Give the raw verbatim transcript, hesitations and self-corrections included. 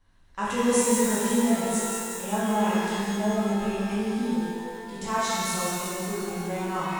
After listening for a few minutes, a young lad, who no longer paid any heed, detached himself from the group and ran off.